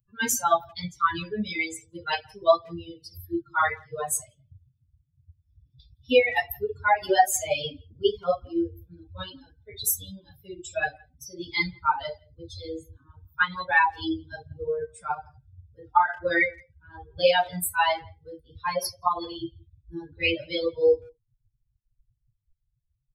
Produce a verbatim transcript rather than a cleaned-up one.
Myself and Tanya Ramirez would like to welcome you to Food Cart U S A. Here at Food Cart U S A, we help you from the point of purchasing a food truck to the end product, which is uh, final wrapping of your truck with artwork, uh, layout inside with the highest quality uh, grade available